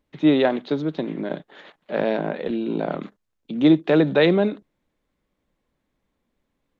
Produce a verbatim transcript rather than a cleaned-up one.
كتير يعني بتثبت ان آه، ال- الجيل الثالث دايما